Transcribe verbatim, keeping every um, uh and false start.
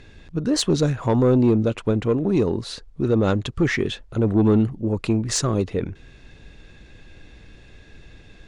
But this was a harmonium that went on wheels, with a man to push it, and a woman walking beside him.